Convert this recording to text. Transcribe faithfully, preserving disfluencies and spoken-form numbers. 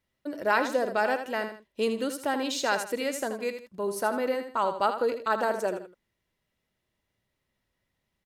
राजदरबारांतल्यान हिंदुस्थानी शास्त्रीय संगीत भौसामेरेन पावपाकय आदार जालो.